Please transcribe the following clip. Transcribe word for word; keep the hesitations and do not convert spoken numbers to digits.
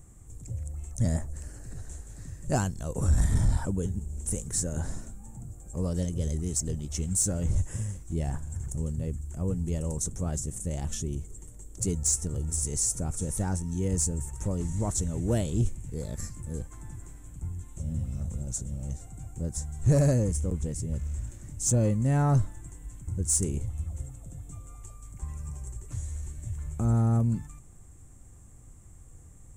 Yeah. I don't know. I wouldn't think so. Although then again, it is Looney Tunes, so yeah, I wouldn't. I wouldn't be at all surprised if they actually did still exist after a thousand years of probably rotting away. Yeah. Anyways, but still chasing it. So now, let's see. Um.